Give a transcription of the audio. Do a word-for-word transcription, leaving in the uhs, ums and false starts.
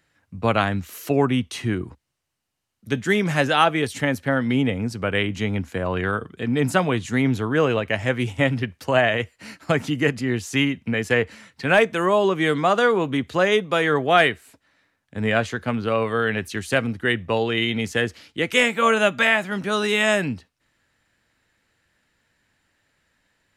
but I'm forty-two. The dream has obvious transparent meanings about aging and failure. And in some ways, dreams are really like a heavy-handed play. Like you get to your seat and they say, tonight the role of your mother will be played by your wife. And the usher comes over and it's your seventh grade bully and he says, you can't go to the bathroom till the end.